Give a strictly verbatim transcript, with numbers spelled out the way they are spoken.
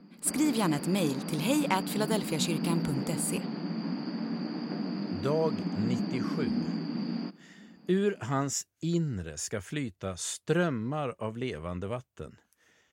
Skriv gärna ett mejl till hej at philadelphiakyrkan punkt se. Dag nittiosju. Ur hans inre ska flyta strömmar av levande vatten.